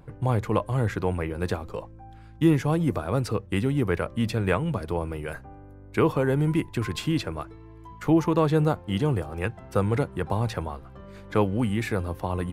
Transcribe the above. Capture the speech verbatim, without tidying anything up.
卖出了二十多美元的价格，印刷一百万册也就意味着一千两百多万美元，折合人民币就是七千万。出书到现在已经两年，怎么着也八千万了，这无疑是让他发了一